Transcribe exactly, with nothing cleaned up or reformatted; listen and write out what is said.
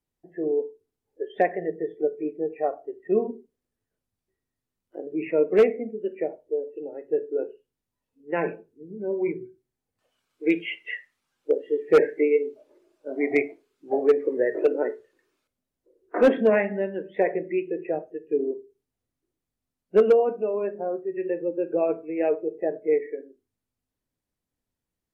to the second epistle of Peter, chapter two, and we shall break into the chapter tonight at verse nine. You know, we've reached verses fifteen, and we'll be moving from there tonight. Verse nine then of Second Peter chapter two. The Lord knoweth how to deliver the godly out of temptation,